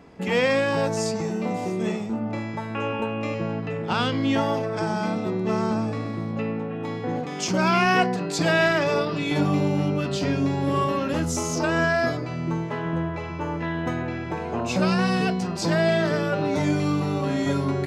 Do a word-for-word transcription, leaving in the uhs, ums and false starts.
Guess you think I'm your alibi. Tried to tell you, but you won't listen. Tried to tell you you